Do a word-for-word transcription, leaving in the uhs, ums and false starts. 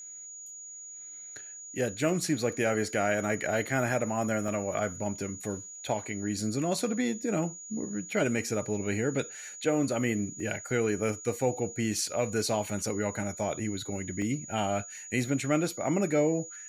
Yeah, Jones seems like the obvious guy, and I I kind of had him on there, and then I, I bumped him for talking reasons, and also to be, you know, we're trying to mix it up a little bit here. But Jones, I mean, yeah, clearly the the focal piece of this offense that we all kind of thought he was going to be, uh, and he's been tremendous. But I'm going to go